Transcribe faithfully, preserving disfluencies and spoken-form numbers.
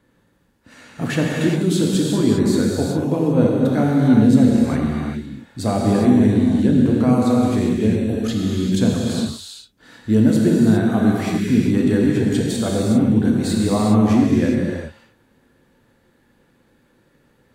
Avšak ti, kdo se připojili, se o fotbalové utkání nezajímají. Záběry mají jen dokázat, že jde o přímý přenos. Je nezbytné, aby všichni věděli, že představení bude vysíláno živě.